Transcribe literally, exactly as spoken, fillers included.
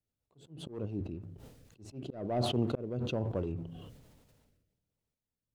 कुसुम सो रही थी। किसी की आवाज सुनकर वह चौंक पड़ी।